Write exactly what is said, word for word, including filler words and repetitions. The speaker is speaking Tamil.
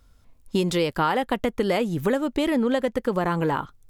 இன்றைய காலகட்டத்துல இவ்வளவு பேரு நூலகத்துக்கு வராங்களா?